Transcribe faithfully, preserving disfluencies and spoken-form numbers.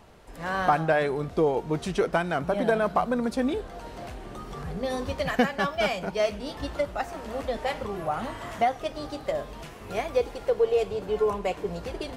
Ha. Pandai untuk bercucuk tanam. Tapi ya. dalam apartmen macam ni, mana kita nak tanam kan? Jadi kita terpaksa menggunakan ruang balkoni kita. Ya, jadi kita boleh di, di ruang balkoni kita, kita